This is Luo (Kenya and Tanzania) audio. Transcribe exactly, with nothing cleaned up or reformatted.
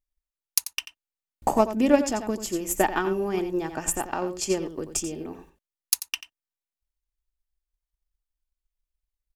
Koth biro chako chwe sa ang'wen nyaka sa auchiel otieno.